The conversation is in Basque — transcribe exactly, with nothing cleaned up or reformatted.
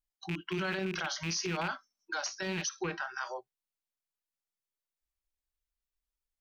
kulturaren transmisioa gazteen eskuetan dago.